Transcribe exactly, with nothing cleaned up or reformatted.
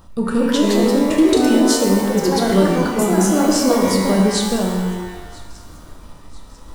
Okochan treated the insult with its bloody claws, by the spell.